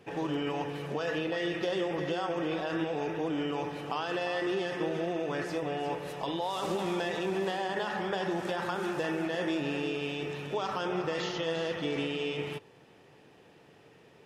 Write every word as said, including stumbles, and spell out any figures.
كله وإليك يرجع الأمر كله علانيته وسره. اللهم إنا نحمدك حمد النبي وحمد الشاكرين.